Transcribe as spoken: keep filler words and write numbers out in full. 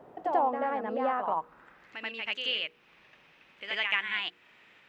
จองได้นะไม่ยากหรอกมันมีแพ็กเกจเดี๋ยวจัดการให้